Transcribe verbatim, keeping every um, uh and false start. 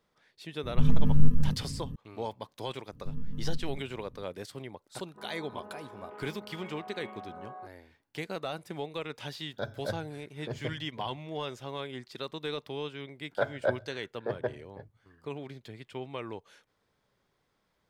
심지어 나는 하다가 막 다쳤어. 음. 뭐 막 도와주러 갔다가 이삿짐 옮겨주러 갔다가 내 손이 막 손 까이고 막 까이고 막 그래도 기분 좋을 때가 있거든요. 네. 걔가 나한테 뭔가를 다시 보상해 줄리 만무한 상황일지라도 내가 도와주는 게 기분이 좋을 때가 있단 말이에요. 그걸 우리는 되게 좋은 말로